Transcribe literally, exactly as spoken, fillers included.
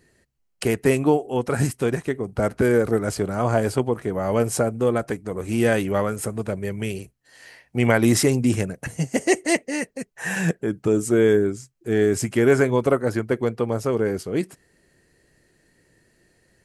que tengo otras historias que contarte relacionadas a eso porque va avanzando la tecnología y va avanzando también mi, mi malicia indígena. Entonces, eh, si quieres, en otra ocasión te cuento más sobre eso, ¿viste?